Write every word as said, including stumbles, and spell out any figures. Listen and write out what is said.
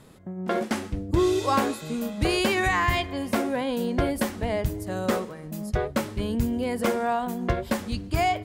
Who wants to be right? 'Cause the rain is better when something is wrong. You get